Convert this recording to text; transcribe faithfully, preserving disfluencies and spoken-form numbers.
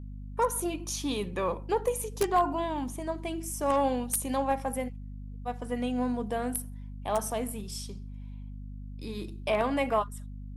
Qual sentido? Não tem sentido algum. Se não tem som, se não vai fazer, não vai fazer nenhuma mudança, ela só existe. E é um negócio.